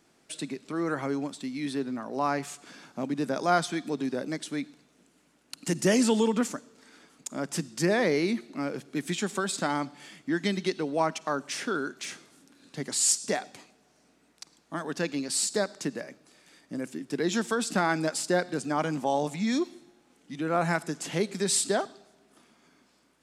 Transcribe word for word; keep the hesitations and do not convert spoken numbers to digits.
to get through it or how he wants to use it in our life. Uh, we did that last week. We'll do that next week. Today's a little different. Uh, today, uh, if, if it's your first time, you're going to get to watch our church take a step. All right, we're taking a step today. And if today's your first time, that step does not involve you. You do not have to take this step.